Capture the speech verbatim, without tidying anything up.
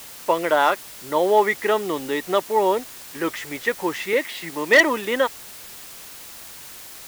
पंगडाक नवो विक्रम नोंदयतना पळोवन लक्ष्मीचे खोशयेक शीममेर उरली ना.